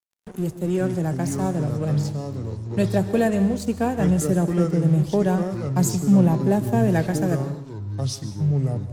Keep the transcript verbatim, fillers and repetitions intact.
y exterior de la Casa de los Duendes. Nuestra escuela de música también será objeto de mejora, así como la plaza de la Casa de los Duendes.